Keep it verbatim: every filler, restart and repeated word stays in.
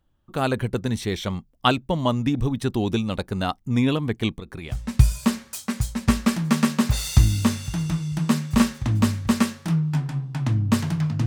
കാലഘട്ടത്തിന് ശേഷം അല്പം മന്ദീഭവിച്ച തോതിൽ നടക്കുന്ന നീളം വെക്കൽ പ്രക്രിയ